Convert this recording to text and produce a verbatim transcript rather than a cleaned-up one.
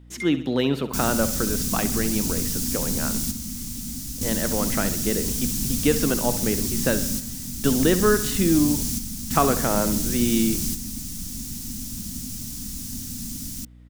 basically blames Wakanda for this vibranium race that's going on and everyone trying to get it. He he gives them an ultimatum. He says, deliver to Talokan the